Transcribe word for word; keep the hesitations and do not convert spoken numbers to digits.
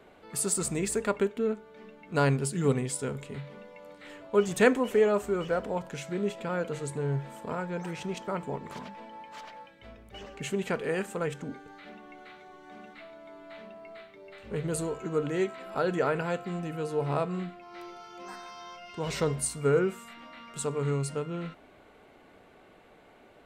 Ist das das nächste Kapitel? Nein, das übernächste, okay. Und die Tempofeder für wer braucht Geschwindigkeit? Das ist eine Frage, die ich nicht beantworten kann. Geschwindigkeit elf, vielleicht du. Wenn ich mir so überlege, all die Einheiten, die wir so haben. Du hast schon zwölf, bist aber höheres Level.